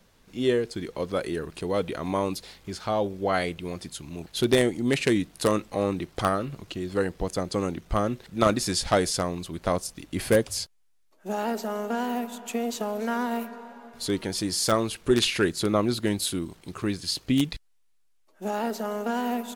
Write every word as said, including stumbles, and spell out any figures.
ear to the other ear, okay, while the amount is how wide you want it to move. So then you make sure you turn on the pan, okay, it's very important, turn on the pan. Now this is how it sounds without the effects. Vibes on vibes, drinks all night. So you can see it sounds pretty straight. So now I'm just going to increase the speed. Vibes on vibes.